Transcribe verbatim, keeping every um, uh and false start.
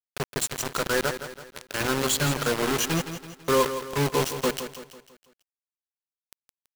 empezó su carrera estrenándose en Revolution Pro Rudos ocho.